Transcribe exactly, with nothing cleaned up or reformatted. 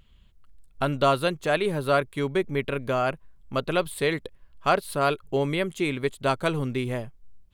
ਅੰਦਾਜ਼ਨ ਚਾਲ੍ਹੀ ਹਜ਼ਾਰ cubic metre ਗਾਰ ਮਤਲਬ ਸਿਲਟ ਹਰ ਸਾਲ ਉਮੀਅਮ ਝੀਲ ਵਿੱਚ ਦਾਖਲ ਹੁੰਦੀ ਹੈ।